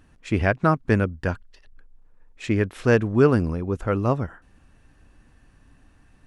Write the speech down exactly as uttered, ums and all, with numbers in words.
She had not been abducted. She had fled willingly with her lover.